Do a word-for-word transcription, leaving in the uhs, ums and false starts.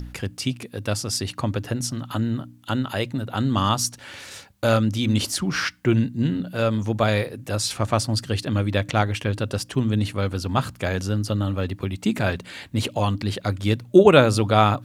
Kritik, dass es sich Kompetenzen an, aneignet, anmaßt, ähm, die ihm nicht zustünden, ähm, wobei das Verfassungsgericht immer wieder klargestellt hat, das tun wir nicht, weil wir so machtgeil sind, sondern weil die Politik halt nicht ordentlich agiert oder sogar